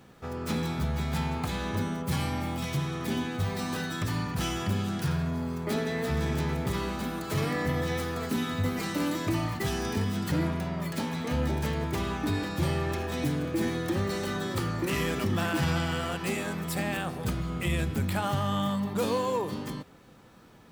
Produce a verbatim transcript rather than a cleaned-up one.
In the Congo,